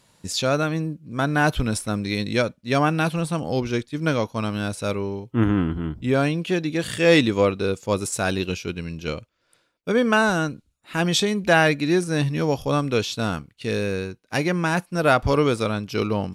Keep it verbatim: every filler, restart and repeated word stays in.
شاید هم این من نتونستم دیگه، یا یا من نتونستم ابژکتیو نگاه کنم این اثر رو، یا اینکه دیگه خیلی وارد فاز سلیقه شدیم اینجا. ببین من همیشه این درگیری ذهنی رو با خودم داشتم که اگه متن رپ ها رو بذارن جلوم